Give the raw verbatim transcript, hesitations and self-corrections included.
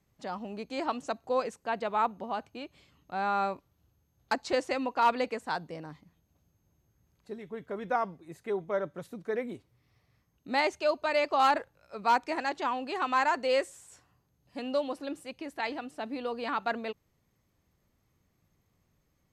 चाहूँगी कि हम सबको इसका जवाब बहुत ही आ, अच्छे से मुकाबले के साथ देना है। चलिए, कोई कविता आप इसके ऊपर प्रस्तुत करेगी? मैं इसके ऊपर एक और बात कहना चाहूँगी। हमारा देश हिंदू, मुस्लिम, सिख, ईसाई हम सभी लोग यहाँ पर मिल